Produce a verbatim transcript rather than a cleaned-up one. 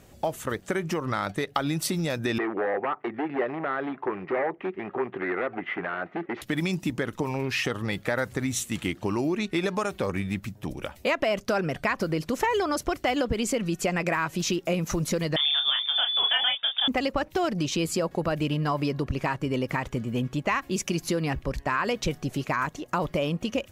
Offre tre giornate all'insegna delle uova e degli animali con giochi, incontri ravvicinati, esperimenti per conoscerne caratteristiche e colori e laboratori di pittura. È aperto al mercato del Tufello uno sportello per i servizi anagrafici. È in funzione da alle quattordici e si occupa di rinnovi e duplicati delle carte d'identità, iscrizioni al portale, certificati, autentiche